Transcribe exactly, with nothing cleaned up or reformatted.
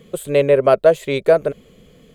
ਉਸ ਨੇ ਨਿਰਮਾਤਾ ਸ਼੍ਰੀਕਾਂਤ